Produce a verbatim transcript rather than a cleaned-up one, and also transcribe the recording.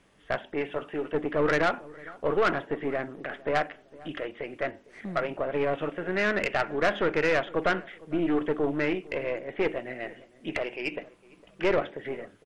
zazpi zortzi urtetik aurrera, orduan haste ziren gazteak ikaitz egiten. Hmm. Babein kuadrilla sortzen zenean, eta gurasoek ere askotan bi hiru urteko umei e, ez zieten e, ikarik egiten. Gero haste ziren.